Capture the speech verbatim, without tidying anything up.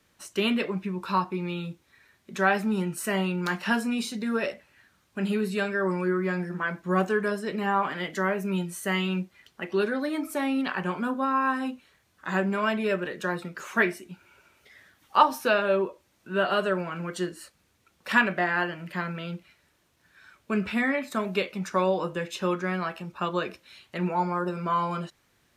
stand it when people copy me. It drives me insane. My cousin used to do it when he was younger, when we were younger. My brother does it now, and it drives me insane. Like, literally insane. I don't know why. I have no idea, but it drives me crazy. Also, the other one, which is kind of bad and kind of mean, when parents don't get control of their children, like in public, in Walmart or the mall, and